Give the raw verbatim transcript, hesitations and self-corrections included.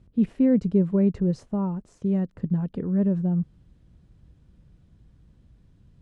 He feared to give way to his thoughts, yet could not get rid of them.